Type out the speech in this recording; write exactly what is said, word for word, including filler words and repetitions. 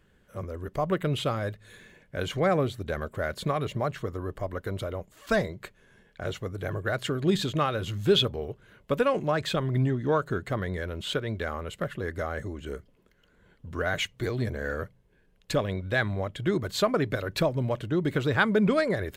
on the Republican side as well as the Democrats. Not as much with the Republicans, I don't think, as with the Democrats, or at least it's not as visible. But they don't like some New Yorker coming in and sitting down, especially a guy who's a brash billionaire, telling them what to do. But somebody better tell them what to do because they haven't been doing anything.